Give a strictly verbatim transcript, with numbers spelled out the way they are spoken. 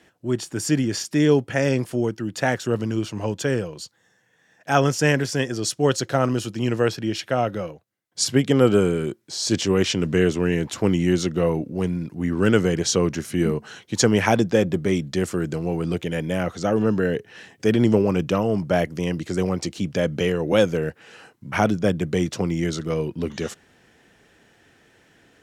which the city is still paying for through tax revenues from hotels. Alan Sanderson is a sports economist with the University of Chicago. Speaking of the situation the Bears were in twenty years ago when we renovated Soldier Field, can you tell me how did that debate differ than what we're looking at now? Because I remember they didn't even want a dome back then because they wanted to keep that bare weather. How did that debate twenty years ago look different?